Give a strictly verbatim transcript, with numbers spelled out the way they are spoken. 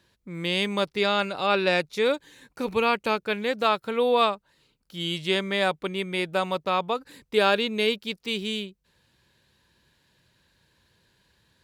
में मतेहान हालै च घबराटा कन्नै दाखल होआ की जे में अपनी मेदा मताबक त्यारी नेईं कीती ही।